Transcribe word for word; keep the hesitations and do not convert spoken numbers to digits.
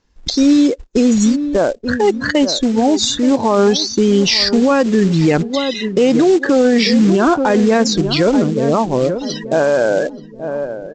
qui hésite très très souvent sur euh, ses choix de vie. Et donc euh, Julien, alias John, d'ailleurs, euh, euh,